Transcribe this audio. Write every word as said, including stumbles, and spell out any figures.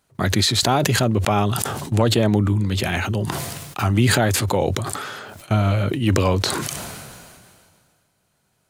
Maar het is de staat die gaat bepalen wat jij moet doen met je eigendom. Aan wie ga je het verkopen? Uh, je brood.